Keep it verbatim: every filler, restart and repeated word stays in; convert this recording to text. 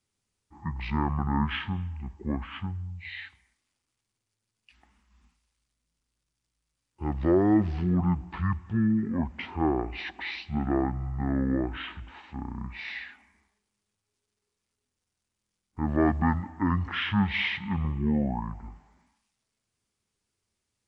examination, the questions. Have I avoided people or tasks that I know I should face? Have I been anxious and worried?